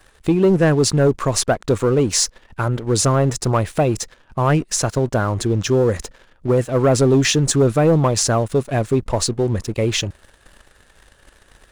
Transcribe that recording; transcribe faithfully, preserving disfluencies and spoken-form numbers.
Feeling there was no prospect of release, and resigned to my fate, I settled down to endure it, with a resolution to avail myself of every possible mitigation.